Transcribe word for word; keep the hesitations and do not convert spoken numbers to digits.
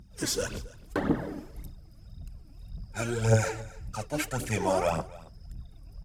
اسأل. هل قطفت الثمار